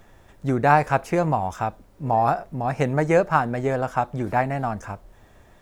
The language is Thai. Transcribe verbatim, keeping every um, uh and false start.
อยู่ได้ครับเชื่อหมอครับหมอหมอเห็นมาเยอะผ่านมาเยอะแล้วครับอยู่ได้แน่นอนครับ